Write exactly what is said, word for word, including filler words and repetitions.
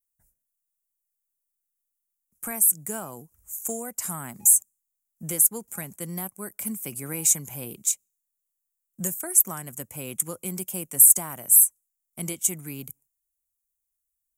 Press Go four times. This will print the network configuration page. The first line of the page will indicate the status, and it should read